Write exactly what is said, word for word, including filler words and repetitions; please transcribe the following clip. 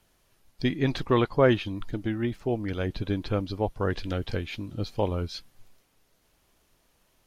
The integral equation can be reformulated in terms of operator notation as follows.